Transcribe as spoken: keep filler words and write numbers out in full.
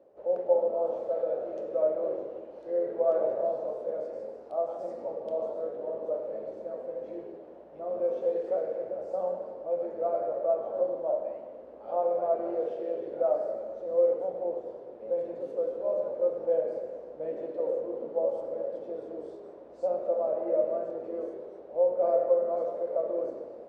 O pão nosso cada dia nos dai hoje, perdoai as nossas ofensas, assim como nós perdoamos a quem nos tem ofendido. Não deixeis cair em tentação, mas livrai-nos de todo mal. Ave Maria, cheia de graça, o Senhor é convosco. Bendita sois vós entre as mulheres, bendito é o fruto do vosso ventre, Jesus. Santa Maria, Mãe de Deus, rogai por nós, pecadores,